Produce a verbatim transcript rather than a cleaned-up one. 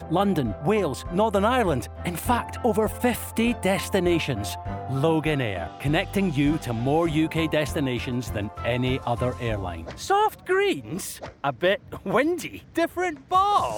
London, Wales, Northern Ireland, in fact over fifty destinations. Loganair, connecting you to more U K destinations than any other airline. Soft greens? A bit windy. Different ball?